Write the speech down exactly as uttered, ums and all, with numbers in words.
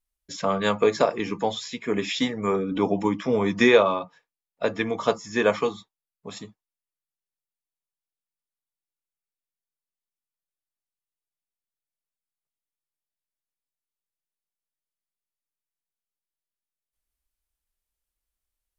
c'est un lien un peu avec ça. Et je pense aussi que les films de robots et tout ont aidé à, à démocratiser la chose aussi.